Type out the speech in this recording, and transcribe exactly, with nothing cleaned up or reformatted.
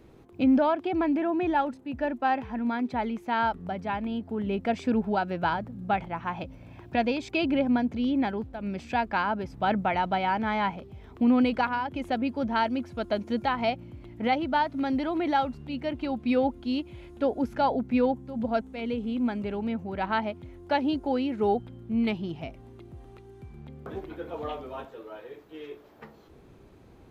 इंदौर के मंदिरों में लाउडस्पीकर पर हनुमान चालीसा बजाने को लेकर शुरू हुआ विवाद बढ़ रहा है। प्रदेश के गृह मंत्री नरोत्तम मिश्रा का अब इस पर बड़ा बयान आया है। उन्होंने कहा कि सभी को धार्मिक स्वतंत्रता है। रही बात मंदिरों में लाउडस्पीकर के उपयोग की, तो उसका उपयोग तो बहुत पहले ही मंदिरों में हो रहा है, कहीं कोई रोक नहीं है। स्पीकर का बड़ा विवाद चल रहा है कि